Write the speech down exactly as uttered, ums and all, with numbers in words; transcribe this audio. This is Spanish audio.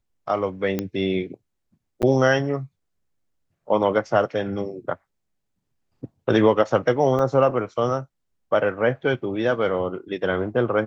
a los veintiún años o no casarte nunca. Te digo, casarte con una sola persona para el resto de tu vida, pero literalmente el resto